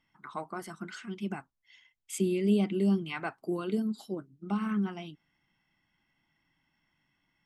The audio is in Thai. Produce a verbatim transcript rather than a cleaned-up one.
เขาก็จะค่อนข้างที่แบบซีเรียสเรื่องเนี้ยแบบกลัวเรื่องขนบ้างอะไร